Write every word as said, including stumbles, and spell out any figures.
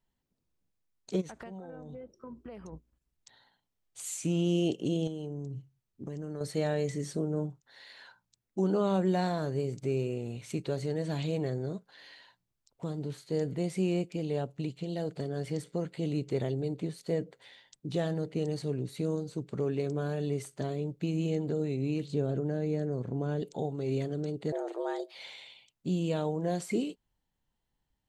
Es Acá en como, Colombia es complejo. sí, y bueno, no sé, a veces uno, uno habla desde situaciones ajenas, ¿no? Cuando usted decide que le apliquen la eutanasia es porque literalmente usted ya no tiene solución, su problema le está impidiendo vivir, llevar una vida normal o medianamente normal. Y aún así